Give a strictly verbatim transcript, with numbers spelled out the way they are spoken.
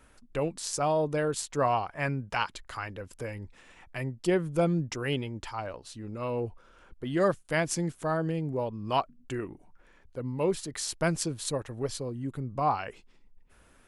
don't sell their straw, and that kind of thing, and give them draining tiles, you know. But your fancy farming will not do. The most expensive sort of whistle you can buy